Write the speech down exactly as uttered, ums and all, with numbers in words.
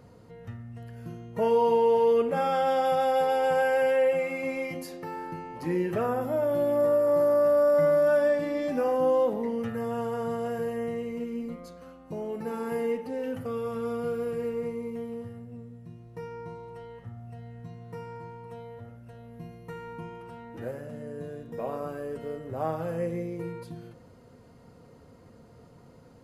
O night divine, O night, O night divine. Led by the light